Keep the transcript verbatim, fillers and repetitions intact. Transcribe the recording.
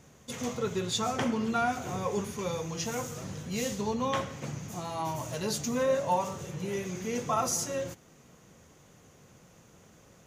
पुत्र दिलशाद मुन्ना उर्फ मुशर्रफ, ये दोनों अरेस्ट हुए और ये इनके पास से